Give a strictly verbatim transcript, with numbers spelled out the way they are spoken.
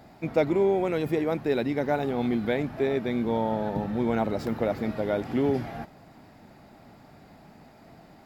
Santa Cruz, bueno, yo fui ayudante de la Liga acá el año dos mil veinte, tengo muy buena relación con la gente acá del club.